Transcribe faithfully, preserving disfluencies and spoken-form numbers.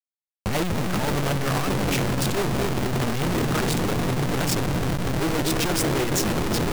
Now you can call them under auto insurance too. The name your Chrysler, Progressive. It's just the way it sounds.